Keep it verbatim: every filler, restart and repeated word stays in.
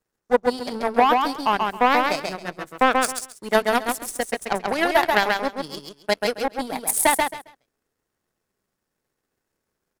will be in Milwaukee on Friday, November first. We don't know the specifics of where that rally will be, but it will be at seven.